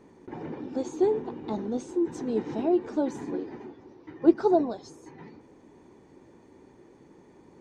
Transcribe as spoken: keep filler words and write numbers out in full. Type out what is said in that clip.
Listen and listen to me very closely. We call them lifts.